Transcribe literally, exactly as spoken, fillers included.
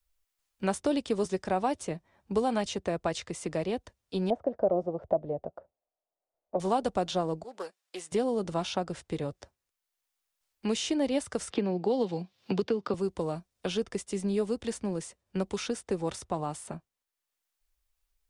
На столике возле кровати была начатая пачка сигарет и несколько розовых таблеток. Влада поджала губы и сделала два шага вперед. Мужчина резко вскинул голову, бутылка выпала, жидкость из нее выплеснулась на пушистый ворс паласа.